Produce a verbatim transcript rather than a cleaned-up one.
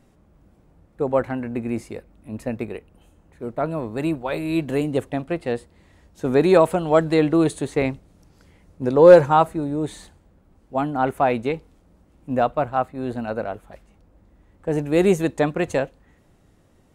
to about one hundred degrees here in centigrade. So, you are talking about a very wide range of temperatures. So, very often what they will do is to say in the lower half you use one alpha ij, in the upper half you use another alpha ij, because it varies with temperature.